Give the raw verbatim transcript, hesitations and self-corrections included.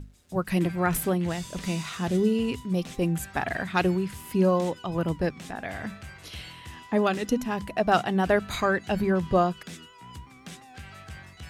we're kind of wrestling with, okay, how do we make things better? How do we feel a little bit better? I wanted to talk about another part of your book